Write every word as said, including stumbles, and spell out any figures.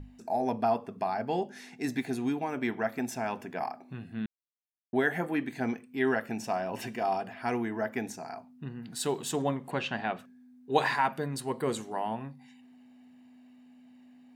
all about the Bible is because we want to be reconciled to God. Mm-hmm. Where have we become irreconciled to God? How do we reconcile? Mm-hmm. So, so one question I have, what happens, what goes wrong